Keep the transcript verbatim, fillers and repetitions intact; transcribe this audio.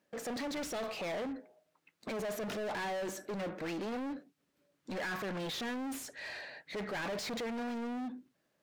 sometimes your self-care is as simple as, you know, breathing, your affirmations, your gratitude journaling,